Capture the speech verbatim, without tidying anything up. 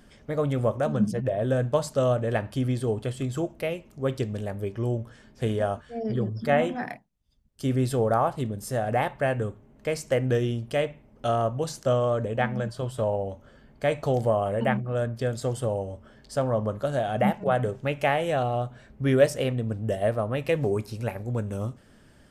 Mấy con nhân vật đó mình sẽ để lên poster để làm key visual cho xuyên suốt cái quá trình mình làm việc luôn. Thì uh, dùng cái key visual đó thì mình sẽ adapt ra được cái standee, cái uh, poster để đăng lên social, cái cover để đăng lên trên social. Xong rồi mình có thể adapt qua được mấy cái uh, vê ét em thì mình để vào mấy cái buổi triển lãm của mình nữa.